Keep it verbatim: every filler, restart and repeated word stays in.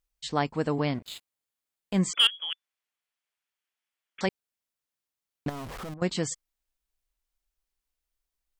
like with a winch. Instead, from which a